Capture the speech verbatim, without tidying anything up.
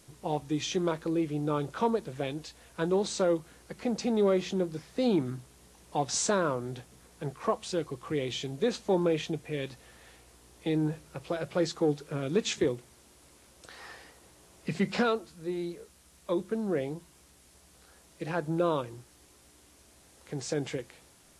of the Shoemaker-Levy nine comet event, and also a continuation of the theme of sound and crop circle creation. This formation appeared in a, pla a place called uh, Litchfield. If you count the open ring, it had nine concentric